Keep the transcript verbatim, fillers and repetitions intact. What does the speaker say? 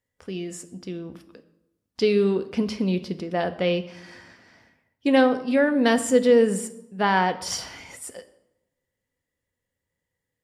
please do, do continue to do that. They, you know, your messages that